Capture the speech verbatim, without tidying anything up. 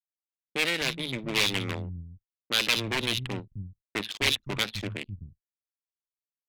Quel est l'avis du Gouvernement ? Madame Bonneton, je souhaite vous rassurer.